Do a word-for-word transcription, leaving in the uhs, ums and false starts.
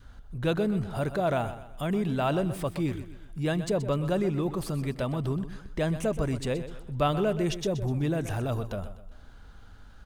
गगन हरकारा आणि लालन फकीर यांच्या बंगाली लोकसंगीतामधून त्यांचा परिचय बांगलादेशच्या भूमीला झाला होता.